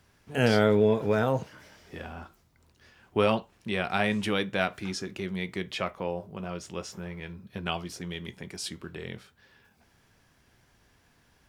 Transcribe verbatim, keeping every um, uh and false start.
Uh, well, yeah. Well, yeah, I enjoyed that piece. It gave me a good chuckle when I was listening, and, and obviously made me think of Super Dave.